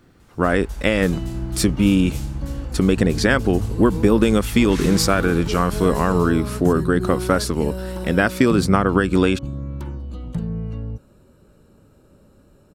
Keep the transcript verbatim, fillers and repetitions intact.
right? And to be, to make an example, we're building a field inside of the John Foote Armory for a Grey Cup Festival, and that field is not a regulation.